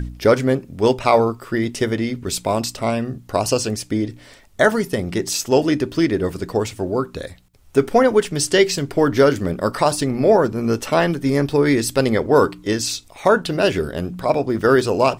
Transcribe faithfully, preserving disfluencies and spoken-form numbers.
Judgment, willpower, creativity, response time, processing speed, everything gets slowly depleted over the course of a workday. The point at which mistakes and poor judgment are costing more than the time that the employee is spending at work is hard to measure and probably varies a lot